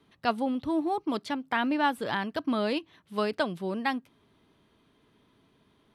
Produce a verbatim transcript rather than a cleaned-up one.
Cả vùng thu hút một trăm tám mươi ba dự án cấp mới với tổng vốn đăng